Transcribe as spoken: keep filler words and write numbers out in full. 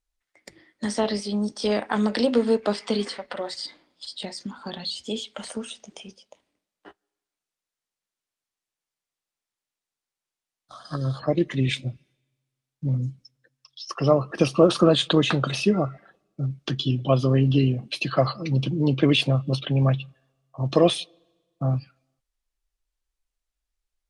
Назар, извините, а могли бы вы повторить вопрос? Сейчас Махарадж здесь послушает, ответит. Хари Кришна. Сказал, хотел сказать, что очень красиво, такие базовые идеи в стихах непривычно воспринимать. Вопрос